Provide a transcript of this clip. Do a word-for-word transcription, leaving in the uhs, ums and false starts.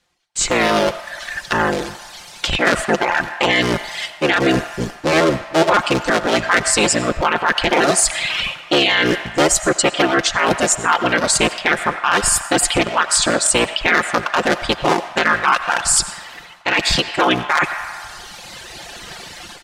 to um, care for them. And, you know, I mean, we're, we're walking through a really hard season with one of our kiddos, and this particular child does not want to receive care from us. This kid wants to receive care from other people that are not us. And I keep going back